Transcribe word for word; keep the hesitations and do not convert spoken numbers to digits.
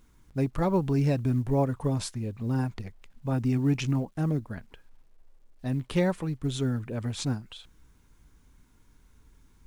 They probably had been brought across the Atlantic by the original emigrant, and carefully preserved ever since.